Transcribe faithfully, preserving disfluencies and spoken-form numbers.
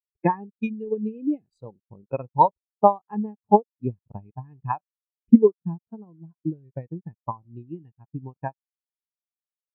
การกินในวันนี้เนี่ยส่งผลกระทบต่ออนาคตอย่างไรบ้างครับพี่มดครับถ้าเราละเลยไปตั้งแต่ตอนนี้นะครับพี่มดครับ